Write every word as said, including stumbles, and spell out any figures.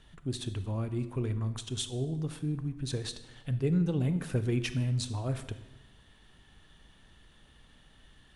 It was to divide equally amongst us all the food we possessed, and then the length of each man's lifetime.